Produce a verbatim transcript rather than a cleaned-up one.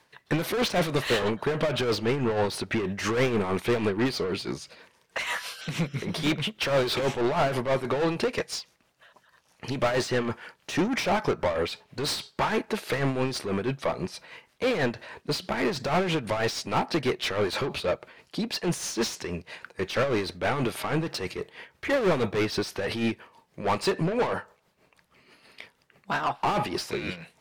In the first half of the film, Grandpa Joe's main role is to be a drain on family resources and keep Charlie's hope alive about the golden tickets. He buys him two chocolate bars despite the family's limited funds, and despite his daughter's advice not to get Charlie's hopes up, keeps insisting that Charlie is bound to find the ticket purely on the basis that he wants it more. Wow. Obviously,